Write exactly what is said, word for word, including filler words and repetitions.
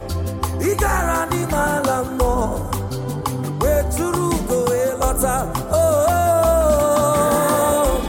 Igara ni malamo, weturu go elota. Oh.